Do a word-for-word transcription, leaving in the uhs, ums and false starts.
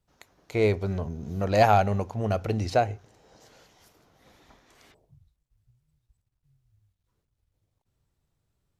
que pues, no, no le dejaban a uno como un aprendizaje.